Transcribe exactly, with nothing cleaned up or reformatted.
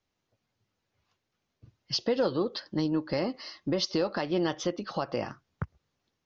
Espero dut, nahi nuke, besteok haien atzetik joatea.